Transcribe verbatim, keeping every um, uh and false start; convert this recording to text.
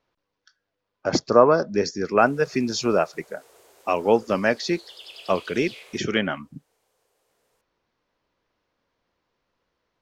Es troba des d'Irlanda fins a Sud-àfrica, el Golf de Mèxic, el Carib i Surinam.